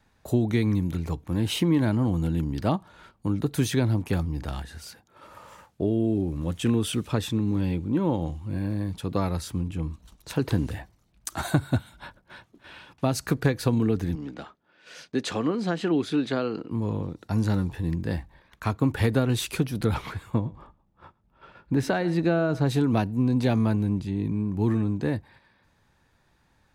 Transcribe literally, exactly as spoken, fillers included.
고객님들 덕분에 힘이 나는 오늘입니다. 오늘도 두 시간 함께 합니다 하셨어요. 오, 멋진 옷을 파시는 모양이군요. 예, 저도 알았으면 좀 살 텐데. 마스크팩 선물로 드립니다. 근데 저는 사실 옷을 잘 뭐 안 사는 편인데 가끔 배달을 시켜주더라고요. 근데 사이즈가 사실 맞는지 안 맞는지는 모르는데